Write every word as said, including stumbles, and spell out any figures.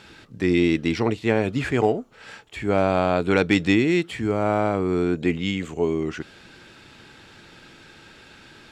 des, des genres littéraires différents. Tu as de la B D, tu as euh, des livres... Euh, je...